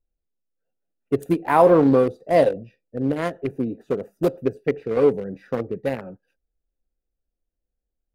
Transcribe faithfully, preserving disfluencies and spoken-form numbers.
It's the outermost edge, and that, if we sort of flip this picture over and shrunk it down,